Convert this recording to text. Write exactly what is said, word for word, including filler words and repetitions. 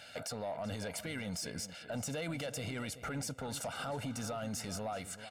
a lot on his experiences, and today we get to hear his principles for how he designs his life.